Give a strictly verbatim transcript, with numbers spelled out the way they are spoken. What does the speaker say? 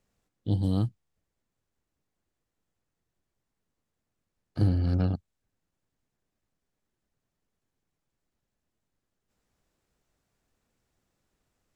อือหืออืม